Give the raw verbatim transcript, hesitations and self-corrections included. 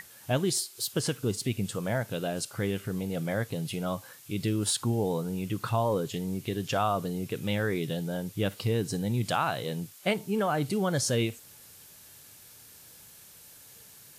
at least specifically speaking to America, that is created for many Americans. You know, you do school and then you do college and you get a job and you get married and then you have kids and then you die. And, and you know, I do want to say